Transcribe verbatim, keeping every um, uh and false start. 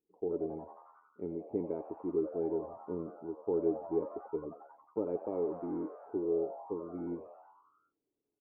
recording, and we came back a few days later and recorded the episode. But I thought it would be cool to leave